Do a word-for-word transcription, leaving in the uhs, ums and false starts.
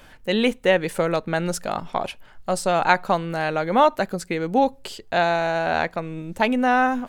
Det er litt det vi føler at mennesker har. Altså, jeg kan lage mat, jeg kan skrive bok, jeg kan tegne,